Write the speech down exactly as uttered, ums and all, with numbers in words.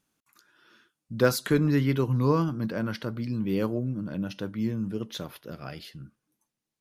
Das können wir jedoch nur mit einer stabilen Währung und einer stabilen Wirtschaft erreichen.